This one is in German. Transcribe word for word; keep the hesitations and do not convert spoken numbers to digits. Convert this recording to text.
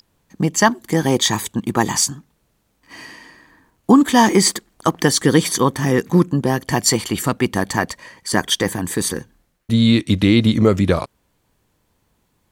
mitsamt Gerätschaften überlassen. Unklar ist, ob das Gerichtsurteil Gutenberg tatsächlich verbittert hat, sagt Stefan Füssel. Die Idee, die immer wieder